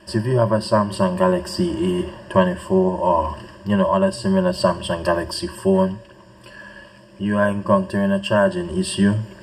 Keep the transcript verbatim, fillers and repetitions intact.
So if you have a Samsung Galaxy A twenty-four or you know other similar Samsung Galaxy phone, you are encountering a charging issue,